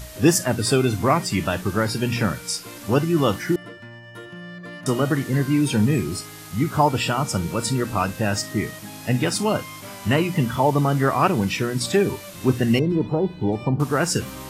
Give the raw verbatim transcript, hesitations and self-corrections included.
This episode is brought to you by Progressive Insurance. Whether you love true celebrity interviews or news, you call the shots on what's in your podcast queue. And guess what? Now you can call them on your auto insurance too, with the Name Your Price tool from Progressive.